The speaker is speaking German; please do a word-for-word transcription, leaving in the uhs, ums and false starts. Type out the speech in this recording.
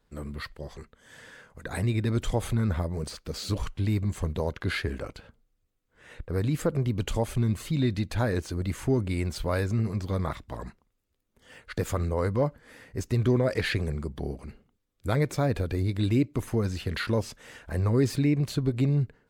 besprochen. Und einige der Betroffenen haben uns das Suchtleben von dort geschildert. Dabei lieferten die Betroffenen viele Details über die Vorgehensweisen unserer Nachbarn. Stefan Neuber ist in Donaueschingen geboren. Lange Zeit hat er hier gelebt, bevor er sich entschloss, ein neues Leben zu beginnen